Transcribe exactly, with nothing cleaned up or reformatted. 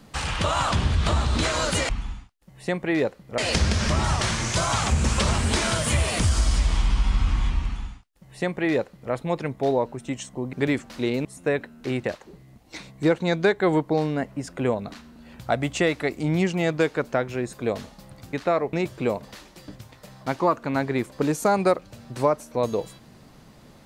Всем привет! Всем привет! Рассмотрим полуакустическую гриф Klein Stack эй пять. Верхняя дека выполнена из клена. Обечайка и нижняя дека также из клена. Гитару клен. Накладка на гриф палисандр двадцать ладов.